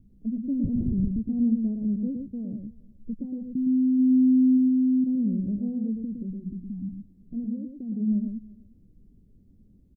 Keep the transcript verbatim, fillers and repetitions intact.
Everything empty, he found himself in a great forest, decided to plainly the horrible creature he had become, and a voice said to him,